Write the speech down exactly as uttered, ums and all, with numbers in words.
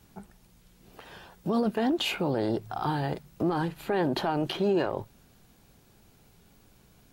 Well, eventually, I, my friend Tan Keo